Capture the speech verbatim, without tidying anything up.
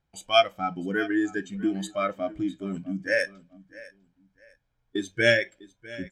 Spotify, but whatever it is that you do on Spotify, please go and do that. It's back. It's back.